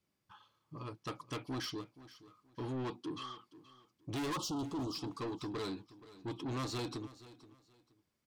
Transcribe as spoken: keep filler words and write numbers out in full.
Так, так вышло. Вот. Да я вообще не помню, чтобы кого-то брали. Вот у нас за это